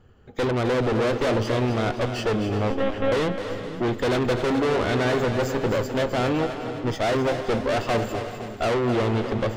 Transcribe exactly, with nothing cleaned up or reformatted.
هتكلم عليها دلوقتي علشان ما اقفش الموضوع، والكلام ده كله انا عايزك بس تبقى سمعت عنه، مش عايزك تبقى حافظه او يعني تبقى